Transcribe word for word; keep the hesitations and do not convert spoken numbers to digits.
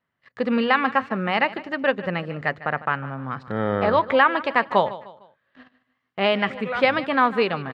Και ότι μιλάμε κάθε μέρα και ότι δεν πρόκειται να γίνει κάτι παραπάνω με εμάς. Mm. Εγώ κλάμα και κακό. Ε, να χτυπιέμαι και να οδύρωμαι.